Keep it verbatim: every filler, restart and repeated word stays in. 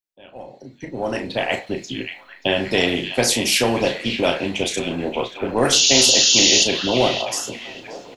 or people want to interact with you, and the questions show that people are interested in your work. The worst case actually is if no one asks them.